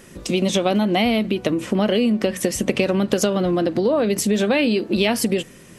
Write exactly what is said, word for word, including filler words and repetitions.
Він живе на небі, там в хмаринках, це все таке романтизовано в мене було, він собі живе, і я собі